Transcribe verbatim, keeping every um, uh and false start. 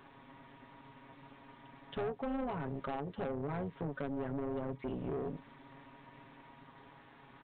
土瓜灣港台灣附近有無幼稚園？